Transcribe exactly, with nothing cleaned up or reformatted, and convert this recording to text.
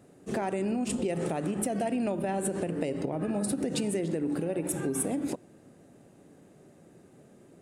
care nu își pierd tradiția, dar inovează perpetu. Avem o sută cincizeci de lucrări expuse.